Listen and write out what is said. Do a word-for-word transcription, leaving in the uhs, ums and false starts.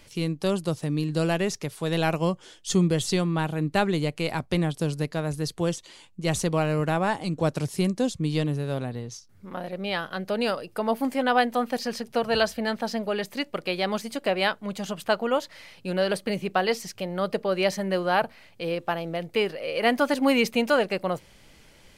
ciento doce mil dólares, que fue de largo su inversión más rentable, ya que apenas dos décadas después ya se valoraba en cuatrocientos millones de dólares. Madre mía. Antonio, ¿y cómo funcionaba entonces el sector de las finanzas en Wall Street? Porque ya hemos dicho que había muchos obstáculos y uno de los principales es que no te podías endeudar eh, para invertir. ¿Era entonces muy distinto del que conocemos?